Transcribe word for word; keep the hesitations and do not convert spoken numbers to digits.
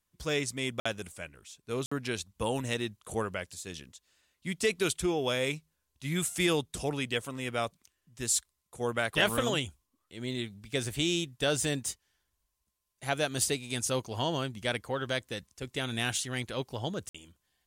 plays made by the defenders. Those were just boneheaded quarterback decisions. You take those two away, do you feel totally differently about this quarterback? Definitely. Room? I mean, because if he doesn't have that mistake against Oklahoma, you got a quarterback that took down a nationally ranked Oklahoma team.